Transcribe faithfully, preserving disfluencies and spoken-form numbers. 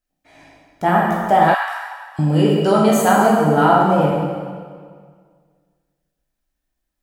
Так, так, мы в доме самые главные.